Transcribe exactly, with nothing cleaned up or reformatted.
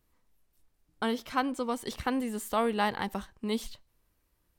Und ich kann sowas, ich kann diese Storyline einfach nicht